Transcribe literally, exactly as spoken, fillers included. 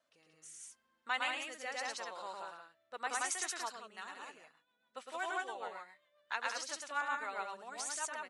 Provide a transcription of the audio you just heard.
My name is Nadezhda Volkova, but my sisters called me Nadia. Before the war, I was just a farm girl with more stubborn